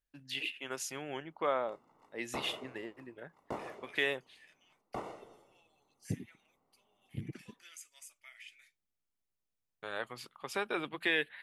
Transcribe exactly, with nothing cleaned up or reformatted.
destino, assim, um único a, a existir nele, né? Porque... Seria muito arrogância da nossa parte, né? É, com, com certeza, porque